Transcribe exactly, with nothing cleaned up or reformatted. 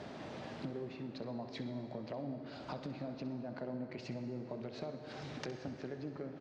nu reușim să luăm acțiune unul contra unul, atunci când ajungem în mingea în care unul câștigăm doi cu adversarul, trebuie să înțelegem că